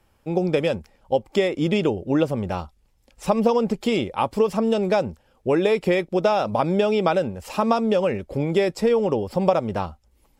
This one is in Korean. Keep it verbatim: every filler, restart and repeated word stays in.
성공되면 업계 일 위로 올라섭니다. 삼성은 특히 앞으로 삼 년간 원래 계획보다 만 명이 많은 사만 명을 공개 채용으로 선발합니다.